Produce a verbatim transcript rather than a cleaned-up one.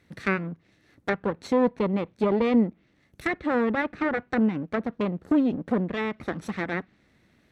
คังปรากฏชื่อเจเน็ตเยเลนถ้าเธอได้เข้ารับตำแหน่งก็จะเป็นผู้หญิงคนแรกของสหรัฐ